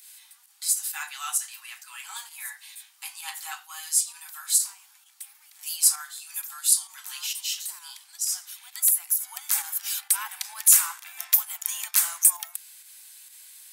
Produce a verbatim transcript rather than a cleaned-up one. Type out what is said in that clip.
just the fabulosity we have going on here, and yet that was universal. These are universal relationship needs. Whether sex or love, bottom or top, all of the above.